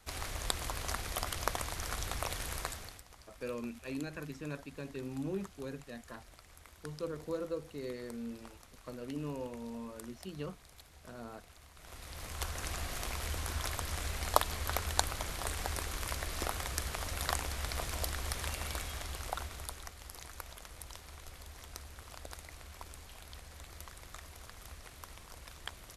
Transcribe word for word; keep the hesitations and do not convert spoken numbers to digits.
Pero hay una tradición al picante muy fuerte acá. Justo recuerdo que mm, cuando vino Luisillo, ah,